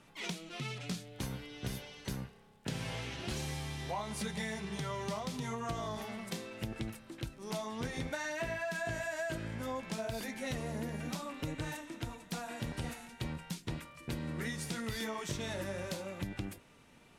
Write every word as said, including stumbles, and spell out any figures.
Once again you're on your own, lonely man, nobody can, lonely man, nobody can reach through your shell